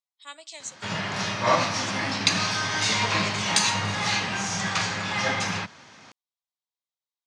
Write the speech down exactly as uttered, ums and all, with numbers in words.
همه کسی